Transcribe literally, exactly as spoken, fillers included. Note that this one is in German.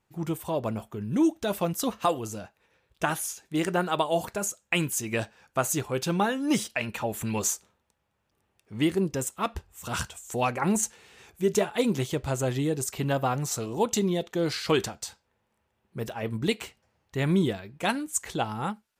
gute Frau aber noch genug davon zu Hause. Das wäre dann aber auch das Einzige, was sie heute mal nicht einkaufen muss. Während des Abfrachtvorgangs wird der eigentliche Passagier des Kinderwagens routiniert geschultert. Mit einem Blick, der mir ganz klar